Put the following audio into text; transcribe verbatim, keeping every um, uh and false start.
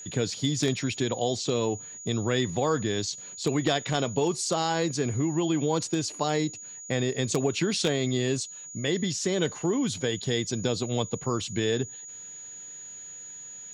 because he's interested also in Rey Vargas. So we got kind of both sides and who really wants this fight. And, it, and so what you're saying is maybe Santa Cruz vacates and doesn't want the purse bid.